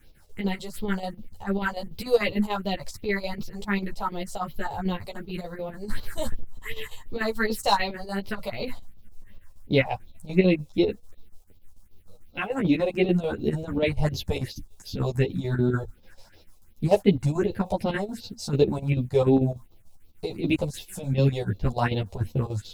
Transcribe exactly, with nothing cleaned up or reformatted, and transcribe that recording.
And I just want to, I want to do it and have that experience, and trying to tell myself that I'm not going to beat everyone my first time, and that's okay. Yeah, you got to get, I don't know, you got to get in the in the right headspace so that you're, you have to do it a couple times so that when you go, it, it becomes familiar to line up with those